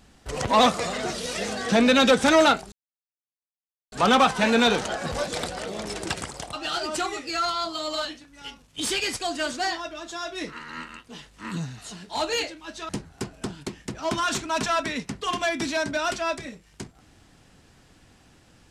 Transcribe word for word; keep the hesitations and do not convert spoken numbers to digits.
Ah! Kendine döksene ulan! Bana bak, kendine dök! Abi hadi çabuk ya, Allah Allah! İşe geç kalacağız be! Abi aç abi! Abi! Aç abi! Allah aşkına aç abi! Donuma edeceğim be, aç abi!